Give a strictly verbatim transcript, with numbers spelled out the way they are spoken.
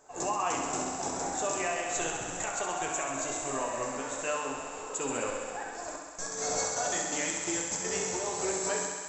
Wide. So yeah, it's a catalogue of chances for Rotherham, but still two nil. And in the eightieth minute, Will Green